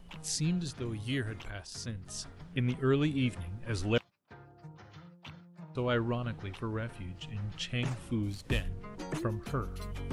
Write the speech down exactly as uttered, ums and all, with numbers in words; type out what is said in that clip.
It seemed as though a year had passed since. In the early evening, as Larry so ironically for refuge in Chang Fu's den from her.